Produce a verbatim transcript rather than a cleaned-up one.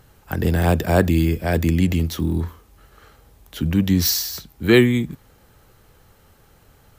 And then I had I had a I had a lead in to to do this very